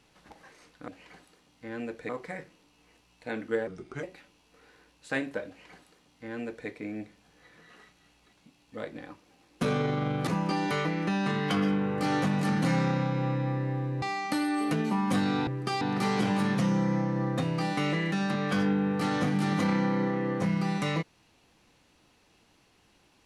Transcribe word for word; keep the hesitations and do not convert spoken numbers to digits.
And the pick. Okay, time to grab the pick. Same thing. And the picking right now.